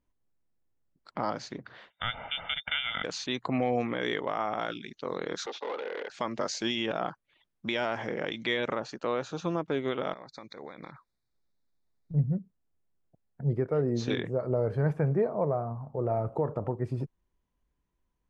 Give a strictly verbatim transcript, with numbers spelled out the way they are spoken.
Ah, sí. Así como medieval y todo eso, sobre fantasía, viaje, hay guerras y todo eso, es una película bastante buena. Ujú. ¿Y qué tal? ¿Y Sí. la, la versión extendida o la, o la corta? Porque sí, sí.